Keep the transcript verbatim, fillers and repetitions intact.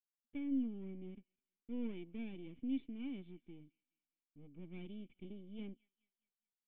«По-моему, ой, барин, смешная же ты», — говорит клиент.